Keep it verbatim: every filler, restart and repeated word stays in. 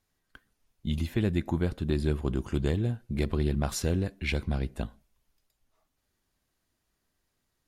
Il y fait la découverte des œuvres de Claudel, Gabriel Marcel, Jacques Maritain.